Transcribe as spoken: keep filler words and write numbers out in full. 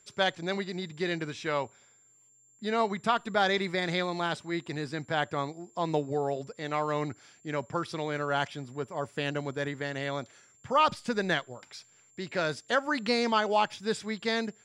respect, and then we need to get into the show. You know, we talked about Eddie Van Halen last week and his impact on on the world and our own, you know, personal interactions with our fandom with Eddie Van Halen. Props to the networks, because every game I watched this weekend,